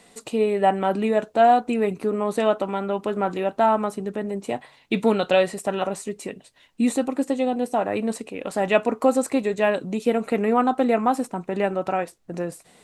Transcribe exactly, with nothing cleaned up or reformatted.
que dan más libertad y ven que uno se va tomando pues más libertad, más independencia y pum, otra vez están las restricciones. ¿Y usted por qué está llegando hasta ahora? Y no sé qué. O sea, ya por cosas que ellos ya dijeron que no iban a pelear más, están peleando otra vez. Entonces,